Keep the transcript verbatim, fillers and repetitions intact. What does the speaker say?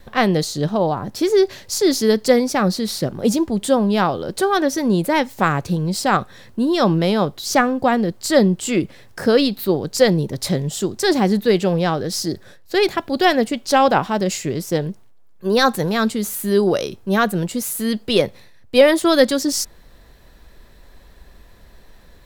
案的时候啊，其实事实的真相是什么已经不重要了，重要的是你在法庭上你有没有相关的证据可以佐证你的陈述，这才是最重要的事。所以他不断的去教导他的学生，你要怎么样去思维，你要怎么去思辨，别人说的就是